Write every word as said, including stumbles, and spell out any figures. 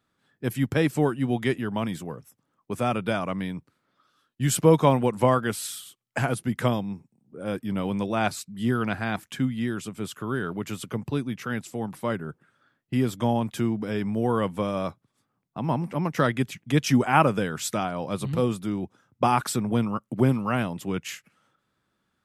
If you pay for it, you will get your money's worth, without a doubt. I mean, you spoke on what Vargas has become, uh, you know, in the last year and a half, two years of his career, which is a completely transformed fighter. He has gone to a more of a, I'm, I'm, I'm going to try to get you, get you out of there style, as mm-hmm. opposed to box and win win rounds, which